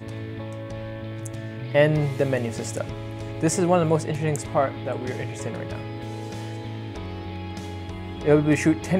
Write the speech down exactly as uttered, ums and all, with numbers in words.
and the menu system. This is one of the most interesting parts that we're interested in right now. It will shoot ten